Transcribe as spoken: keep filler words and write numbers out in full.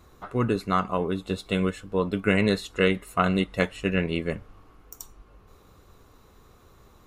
Sapwood is not always distinguishable; the grain is straight, finely textured and even.